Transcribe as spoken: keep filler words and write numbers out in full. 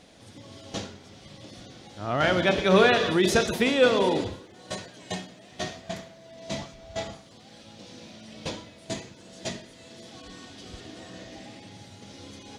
All right, we got to go ahead and reset the field.